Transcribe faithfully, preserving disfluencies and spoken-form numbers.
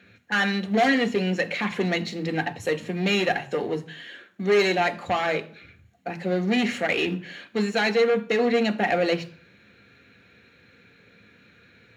And one of the things that Catherine mentioned in that episode for me that I thought was really like quite like a reframe was this idea of building a better relationship